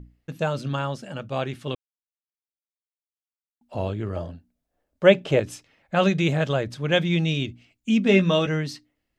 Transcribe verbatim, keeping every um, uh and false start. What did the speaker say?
A thousand miles and a body full of all your own. Brake kits, L E D headlights, whatever you need. eBay Motors,